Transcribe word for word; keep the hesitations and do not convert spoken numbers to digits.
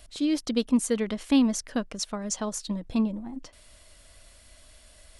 She used to be considered a famous cook as far as Helston opinion went.